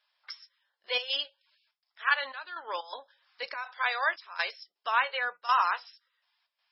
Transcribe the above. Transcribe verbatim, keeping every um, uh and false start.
They had another role that got prioritized by their boss